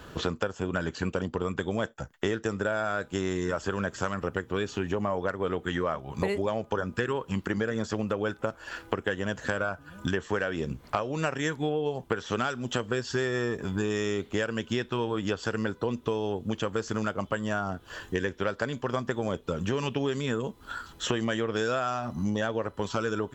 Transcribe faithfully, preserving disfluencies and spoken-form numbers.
ausentarse de una elección tan importante como esta. Él tendrá que hacer un examen respecto de eso y yo me hago cargo de lo que yo hago. Nos Pero... jugamos por entero en primera y en segunda vuelta porque a Janet Jara le fuera bien. Aún a riesgo personal muchas veces de quedarme quieto y hacerme el tonto muchas veces en una campaña electoral tan importante como esta. Yo no tuve miedo, soy mayor de edad, me hago responsable de lo que